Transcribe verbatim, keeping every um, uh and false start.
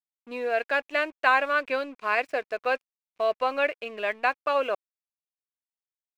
न्युयॉर्कांतल्यान तारवां घेवन भायर सरतकच हो पंगड इंग्लंडाक पावलो.